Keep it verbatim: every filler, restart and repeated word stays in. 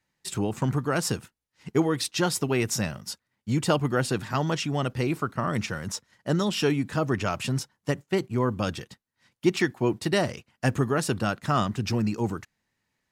tool from Progressive. It works just the way it sounds. You tell Progressive how much you want to pay for car insurance, and they'll show you coverage options that fit your budget. Get your quote today at progressive dot com to join the over